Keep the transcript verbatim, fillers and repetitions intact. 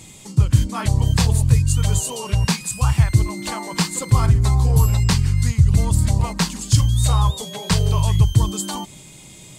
The night before states of disorder meets what happened on camera. Somebody recorded me being horsey, barbecue, shoot time for a whole. The other brothers too.